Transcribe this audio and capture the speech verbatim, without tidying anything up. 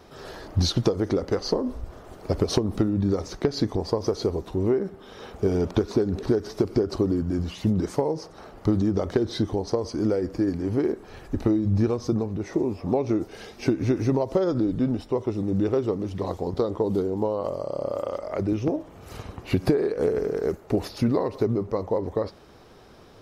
discute avec la personne. La personne peut lui dire dans quelles circonstances elle s'est retrouvée, euh, peut-être peut-être, peut-être les, les légitimes défense, peut dire dans quelles circonstances elle a été élevée, il peut dire un certain nombre de choses. Moi, je, je, je, je me rappelle d'une histoire que je n'oublierai jamais, je l'ai racontée encore dernièrement à, à des gens. J'étais euh, postulant, je n'étais même pas encore avocat.